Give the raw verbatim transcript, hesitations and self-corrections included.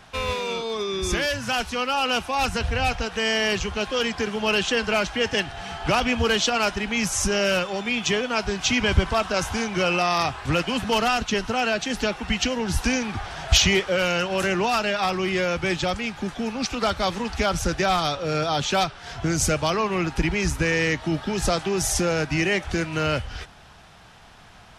Senzațională fază creată de jucătorii Târgu Mureșeni, dragi prieteni. Gabi Mureșan a trimis uh, o minge în adâncime pe partea stângă la Vlădus Morar, centrarea acestuia cu piciorul stâng și uh, o reluare a lui Benjamin Cucu. Nu știu dacă a vrut chiar să dea uh, așa, însă balonul trimis de Cucu s-a dus uh, direct în... Uh,